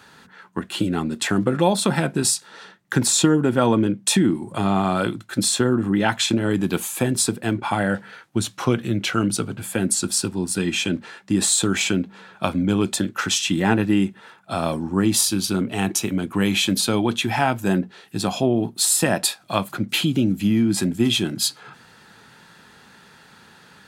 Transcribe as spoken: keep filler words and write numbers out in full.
were keen on the term. But it also had this conservative element too. Uh, conservative, reactionary, the defense of empire was put in terms of a defense of civilization, the assertion of militant Christianity, uh, racism, anti-immigration. So what you have then is a whole set of competing views and visions.